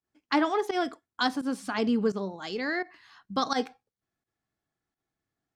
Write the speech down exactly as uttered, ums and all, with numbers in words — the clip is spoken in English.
I don't wanna say, like, us as a society was lighter, but, like